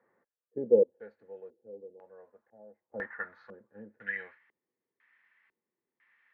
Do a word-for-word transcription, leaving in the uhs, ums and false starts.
Tubod Festival is held in honour of the parish patron Saint Anthony of